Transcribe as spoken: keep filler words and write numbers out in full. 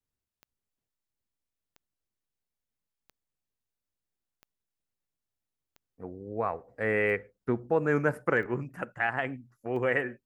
Wow, tú pones unas preguntas tan fuertes.